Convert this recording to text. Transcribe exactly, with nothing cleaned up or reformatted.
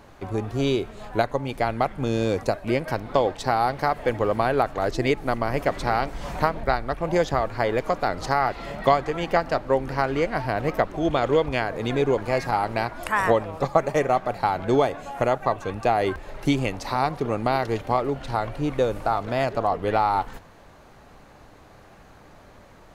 ในพื้นที่และก็มีการมัดมือจัดเลี้ยงขันโตกช้างครับเป็นผลไม้หลากหลายชนิดนำมาให้กับช้างท่ามกลางนักท่องเที่ยวชาวไทยและก็ต่างชาติก่อนจะมีการจัดโรงทานเลี้ยงอาหารให้กับผู้มาร่วมงานอันนี้ไม่รวมแค่ช้างนะคนก็ได้รับประทานด้วยรับความสนใจที่เห็นช้างจำนวนมากโดยเฉพาะลูกช้างที่เดินตามแม่ตลอดเวลา